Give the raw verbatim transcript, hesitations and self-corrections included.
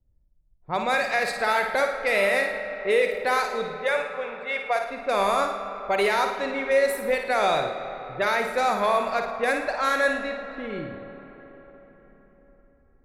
हमर स्टार्टअप के एकटा उद्यम पूंजीपति सँ पर्याप्त निवेश भेटल जाहिसँ हम अत्यंत आनंदित छी।